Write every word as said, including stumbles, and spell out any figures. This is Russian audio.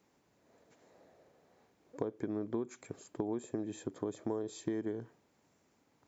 папины дочки сто восемьдесят восьмая серия